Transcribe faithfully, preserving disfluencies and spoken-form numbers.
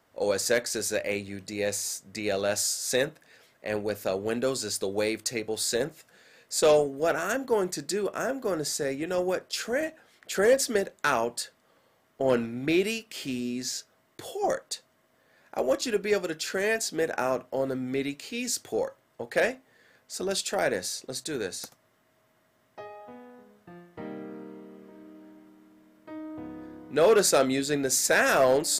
O S X is the A U D S D L S synth, and with uh, Windows is the Wavetable synth. So what I'm going to do, I'm going to say, you know what, tra transmit out on MIDI keys port. I want you to be able to transmit out on a MIDI keys port, okay? So let's try this. Let's do this. Notice I'm using the sounds